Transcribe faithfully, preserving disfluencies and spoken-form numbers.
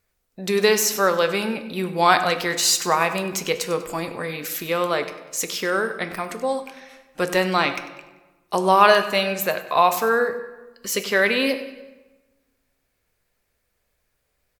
do this for a living, you want, like, you're striving to get to a point where you feel like secure and comfortable, but then like a lot of the things that offer security